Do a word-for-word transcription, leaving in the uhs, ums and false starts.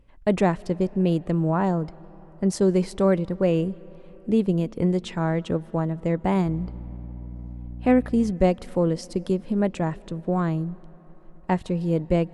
A draught of it made them wild, and so they stored it away, leaving it in the charge of one of their band. Heracles begged Pholus to give him a draught of wine. After he had begged